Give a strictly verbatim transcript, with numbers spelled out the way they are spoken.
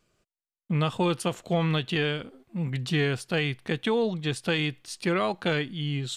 находится в комнате, где стоит котел, где стоит стиралка и